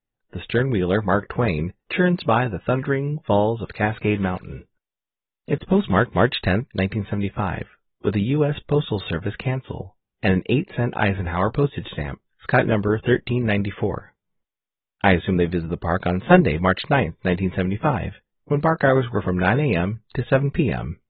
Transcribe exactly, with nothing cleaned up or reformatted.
The stern-wheeler, Mark Twain, churns by the thundering falls of Cascade Mountain. It's postmarked March tenth, nineteen seventy-five, with a U S Postal Service cancel and an eight cent Eisenhower postage stamp, Scott number thirteen ninety-four. I assume they visited the park on Sunday, March ninth, nineteen seventy-five, when park hours were from nine A M to seven P M